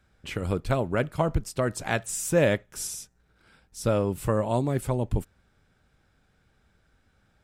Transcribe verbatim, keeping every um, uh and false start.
your hotel. Red carpet starts at six. So for all my fellow performers,